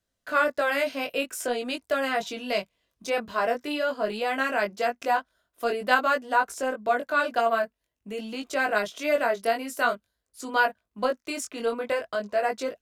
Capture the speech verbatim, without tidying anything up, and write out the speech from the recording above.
खाळ तळें हें एक सैमीक तळें आशिल्लें जें भारतीय हरियाणा राज्यांतल्या फरीदाबाद लागसार बडखाल गांवांत दिल्लीच्या राश्ट्रीय राजधानी सावन सुमार बत्तीस किलोमीटर अंतराचेर